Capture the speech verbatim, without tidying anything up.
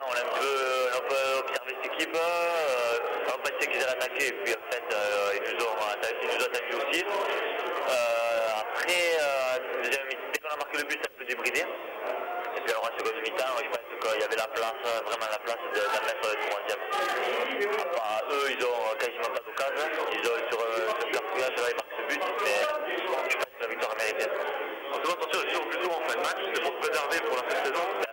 On a un peu, un peu observé cette équipe, euh, on pensait qu'ils allaient attaquer et puis en fait euh, ils nous ont attaqué, ils nous ont attaqué aussi. Euh, après, euh, dès qu'on a marqué le but, c'est un peu débridé. Et puis alors en seconde mi-temps, je pense qu'il y avait la place, vraiment la place de, de mettre le troisième. Enfin, eux, ils ont quasiment pas d'occasion. Ils ont sur le cartouillage, là, ils marquent ce but, mais je pense que la victoire est méritée. On se voit sortir le jour plus tôt en fin de match, c'est pour se préserver pour la fin de saison.